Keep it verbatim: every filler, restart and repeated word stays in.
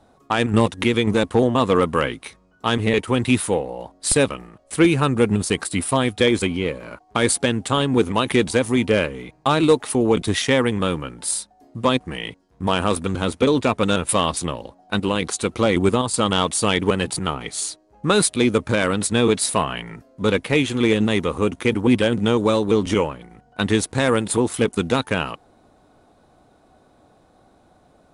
I'm not giving their poor mother a break. I'm here twenty-four seven, three hundred sixty-five days a year. I spend time with my kids every day. I look forward to sharing moments. Bite me. My husband has built up a Nerf arsenal and likes to play with our son outside when it's nice. Mostly the parents know it's fine, but occasionally a neighborhood kid we don't know well will join, and his parents will flip the duck out.